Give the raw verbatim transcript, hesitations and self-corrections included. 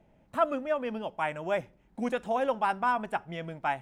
ถ้ามึงไม่เอาเมียมึงออกไปนะเว้ยกูจะโทรให้โรงพยาบาลบ้ามาจับเมียมึงไป